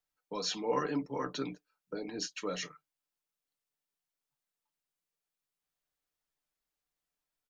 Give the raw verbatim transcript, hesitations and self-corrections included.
was more important than his treasure.